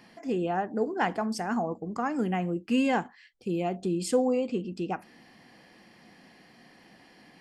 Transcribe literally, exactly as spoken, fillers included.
thì đúng là trong xã hội cũng có người này người kia, thì chị xui thì chị gặp